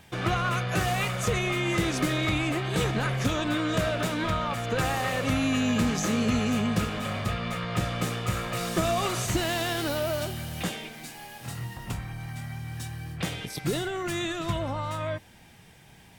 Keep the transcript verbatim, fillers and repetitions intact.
It's been a real